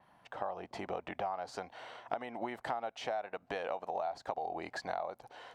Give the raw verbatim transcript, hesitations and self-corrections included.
Carly Thibault Dudonis. And I mean, we've kind of chatted a bit over the last couple of weeks now.